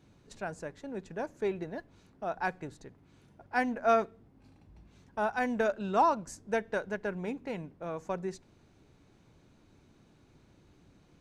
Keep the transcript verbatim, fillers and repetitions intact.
this transaction which would have failed in a uh, active state. And uh, uh, and uh, logs that uh, that are maintained uh, for this